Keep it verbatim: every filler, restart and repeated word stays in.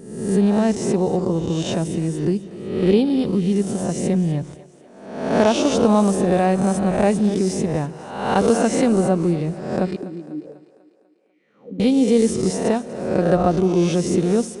Занимает всего около получаса езды, времени увидеться совсем нет. Хорошо, что мама собирает нас на праздники у себя, а то совсем бы забыли, как... Две недели спустя, когда подруга уже всерьез